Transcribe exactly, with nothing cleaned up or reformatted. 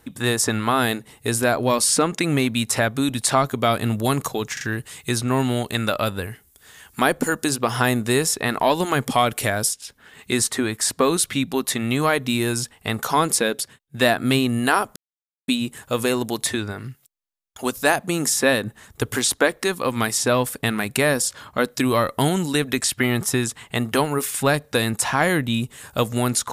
Keep this in mind is that while something may be taboo to talk about in one culture, is normal in the other. My purpose behind this and all of my podcasts is to expose people to new ideas and concepts that may not be available to them. With that being said, the perspective of myself and my guests are through our own lived experiences and don't reflect the entirety of one's culture.